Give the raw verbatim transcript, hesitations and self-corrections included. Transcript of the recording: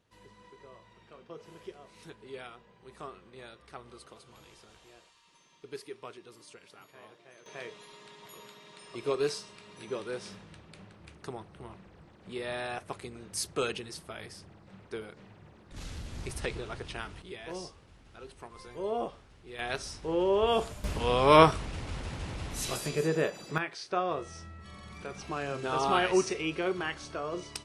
We can't, we can't bother to look it up. Yeah, we can't. Yeah, calendars cost money, so yeah. The biscuit budget doesn't stretch that okay, far. Okay, okay. You got this? You got this? Come on, come on. Yeah, fucking spurge in his face. Do it. He's taking it like a champ. Yes. Oh. That looks promising. Oh. Yes. Oh. Oh. I think I did it. Max Stars. That's my um, nice. That's my alter ego, Max Stars.